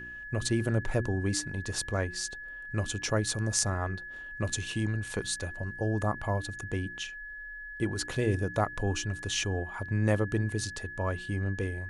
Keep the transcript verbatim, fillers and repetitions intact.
Not even a pebble recently displaced, not a trace on the sand, not a human footstep on all that part of the beach. It was clear that that portion of the shore had never been visited by a human being.